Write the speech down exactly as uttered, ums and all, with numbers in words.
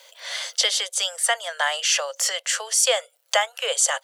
这是近三年来首次出现单月下